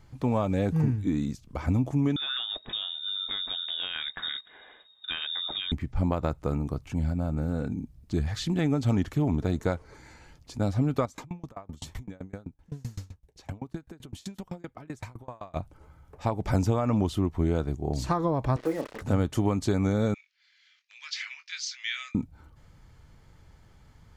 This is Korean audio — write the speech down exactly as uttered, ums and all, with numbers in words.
동안에 음. 구, 많은 국민 비판받았던 것 중에 하나는 이제 핵심적인 건 저는 이렇게 봅니다. 그러니까 지난 삼 년 동안 산무다 무슨 얘기냐면 잘못될 때 좀 신속하게 빨리 사과하고 반성하는 모습을 보여야 되고 사과와 반성이 없다. 그다음에 두 번째는 뭔가 잘못됐으면